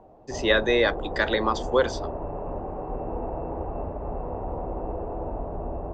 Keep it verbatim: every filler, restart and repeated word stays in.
necesidad de aplicarle más fuerza.